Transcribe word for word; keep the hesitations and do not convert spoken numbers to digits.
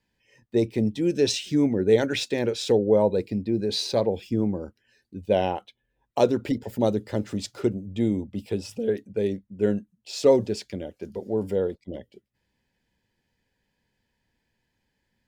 they can do this humor. They understand it so well. They can do this subtle humor that other people from other countries couldn't do because they, they, they're so disconnected, but we're very connected.